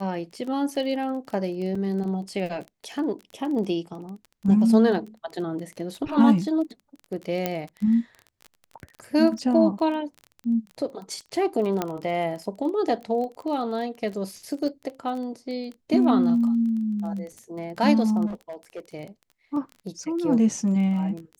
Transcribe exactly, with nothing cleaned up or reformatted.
あ、一番スリランカで有名な街がキャン、キャンディーかな、うなんかそんなようん。な街なんですけど、そのはい。街の近くで、うん。空じゃあ、港からうん。と、まあ、ちっちゃい国なので、そこまで遠くはないけど、すぐって感じうーではなかったん。ですね。ガイドさんあとかをつけてあ、あ、行ったそうなんです記憶があね。ります。